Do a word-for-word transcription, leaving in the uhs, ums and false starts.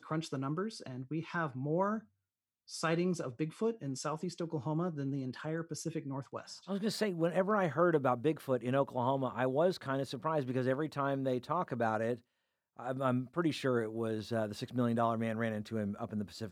crunched the numbers, and we have more sightings of Bigfoot in southeast Oklahoma than the entire Pacific Northwest. I was going to say, whenever I heard about Bigfoot in Oklahoma, I was kind of surprised because every time they talk about it, I'm, I'm pretty sure it was uh, the Six Million Dollar Man ran into him up in the Pacific